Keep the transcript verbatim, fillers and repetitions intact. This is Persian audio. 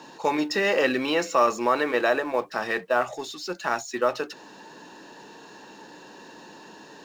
کمیته علمی سازمان ملل متحد در خصوص تأثیرات